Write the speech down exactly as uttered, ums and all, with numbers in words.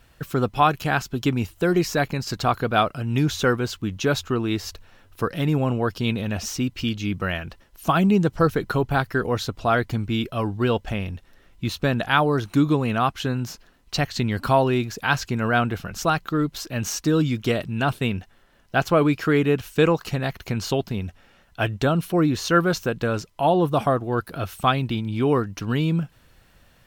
for the podcast, but give me thirty seconds to talk about a new service we just released for anyone working in a C P G brand. Finding the perfect co-packer or supplier can be a real pain. You spend hours Googling options, texting your colleagues, asking around different Slack groups, and still you get nothing. That's why we created Fiddle Connect Consulting, a done-for-you service that does all of the hard work of finding your dream